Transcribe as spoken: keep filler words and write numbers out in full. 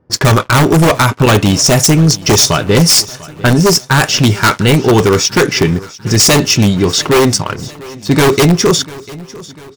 to come out of your Apple I D settings just like this, and this is actually happening, or the restriction is essentially your screen time. So go into your